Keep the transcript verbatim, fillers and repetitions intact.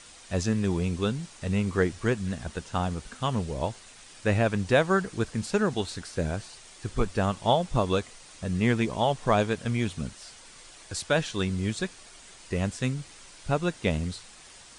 as in New England and in Great Britain at the time of the Commonwealth, they have endeavored with considerable success to put down all public and nearly all private amusements, especially music, dancing, public games,